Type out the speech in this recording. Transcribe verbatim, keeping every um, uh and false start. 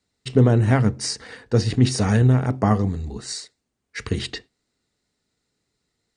nicht mehr mein Herz, dass ich mich seiner erbarmen muß, spricht